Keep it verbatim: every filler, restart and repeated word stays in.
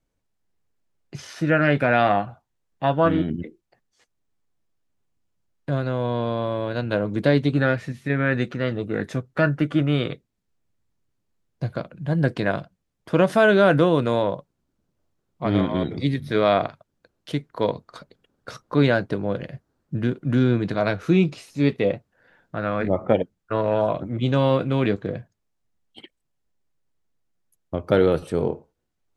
知らないから、あまり、うん。あのーなんだろう、具体的な説明はできないんだけど、直感的に、なんか、なんだっけな、トラファルガーローの、あうんのー技うん。術は結構か、かっこいいなって思うね。ル、ルームとか、なんか雰囲気すべて、あの、わかる。あの身の能力。わかるわ、超。